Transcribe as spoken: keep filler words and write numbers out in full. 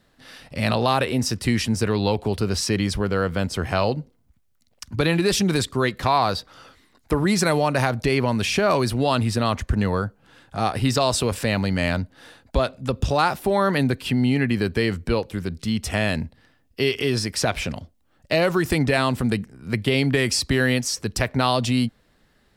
and a lot of institutions that are local to the cities where their events are held. But in addition to this great cause, the reason I wanted to have Dave on the show is, one, he's an entrepreneur. Uh, he's also a family man. But the platform and the community that they've built through the D ten is exceptional. Everything down from the, the game day experience, the technology,